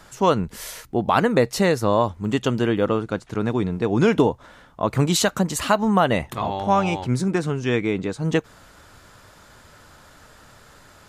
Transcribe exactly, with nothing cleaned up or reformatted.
수원 뭐 많은 매체에서 문제점들을 여러 가지 드러내고 있는데 오늘도 어, 경기 시작한 지 사 분 만에 어. 포항의 김승대 선수에게 이제 선제